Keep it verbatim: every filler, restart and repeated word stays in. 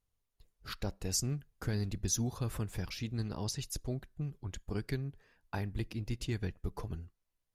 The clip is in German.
Stattdessen können die Besucher von verschiedenen Aussichtspunkten und Brücken Einblick in die Tierwelt bekommen.